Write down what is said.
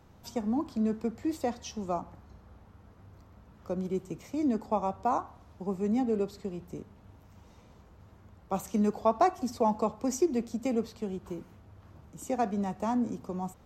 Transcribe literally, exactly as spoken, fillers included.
affirmant qu'il ne peut plus faire tchouva. Comme il est écrit, il ne croira pas revenir de l'obscurité. Parce qu'il ne croit pas qu'il soit encore possible de quitter l'obscurité. Ici, Rabbi Nathan, il commence